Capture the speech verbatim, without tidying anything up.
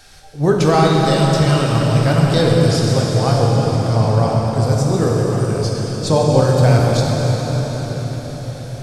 We're driving downtown, and I'm like, I don't get it. This is like Wildwood in Colorado, because that's literally what it is. Saltwater taffy.